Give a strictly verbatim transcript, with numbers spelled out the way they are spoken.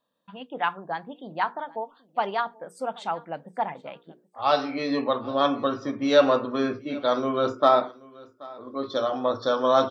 है कि राहुल गांधी की यात्रा को पर्याप्त सुरक्षा उपलब्ध कराई जाएगी। आज की जो वर्तमान परिस्थिति है मध्य प्रदेश की कानून व्यवस्था उनको चरमरा